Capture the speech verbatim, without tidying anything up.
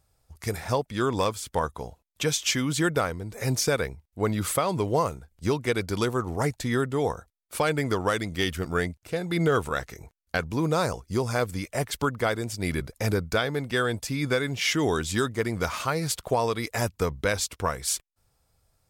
can help your love sparkle. Just choose your diamond and setting. When you've found the one, you'll get it delivered right to your door. Finding the right engagement ring can be nerve-wracking. At Blue Nile, you'll have the expert guidance needed and a diamond guarantee that ensures you're getting the highest quality at the best price.